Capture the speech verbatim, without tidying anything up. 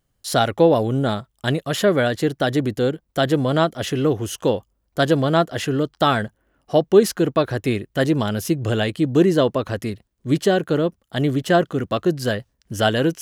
सारको वावुरना आनी अशा वेळाचेर ताचेभितर, ताच्या मनांत आशिल्लो हुस्को, ताच्या मनांत आशिल्लो ताण, हो पयस करपाखातीर, ताची मानसीक भलायकी बरी जावपाखातीर, विचार करप आनी विचार करपाकच जाय, जाल्यारच